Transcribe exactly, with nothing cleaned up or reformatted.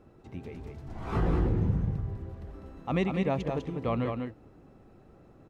दी गई गई। अमेरिकी राष्ट्रपति डोनाल्ड